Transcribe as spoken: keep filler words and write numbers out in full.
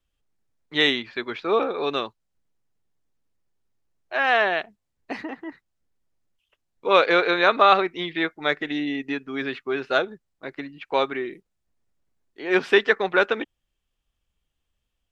E aí, você gostou ou não? É. Pô, eu, eu me amarro em ver como é que ele deduz as coisas, sabe? Como é que ele descobre. Eu sei que é completamente.